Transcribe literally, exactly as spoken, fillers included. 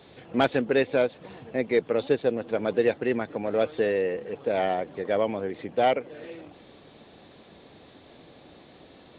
más empresas eh, que procesan nuestras materias primas como lo hace esta que acabamos de visitar.